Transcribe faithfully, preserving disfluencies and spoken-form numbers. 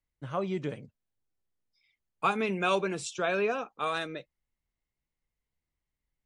How are you doing? I'm in Melbourne, Australia. I'm